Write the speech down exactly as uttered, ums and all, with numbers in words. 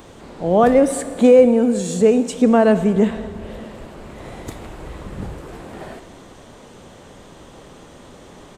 Olha os cânions, gente, que maravilha!